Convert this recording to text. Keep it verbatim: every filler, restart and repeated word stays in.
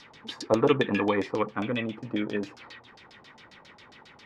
just a little bit in the way. So what I'm going to need to do is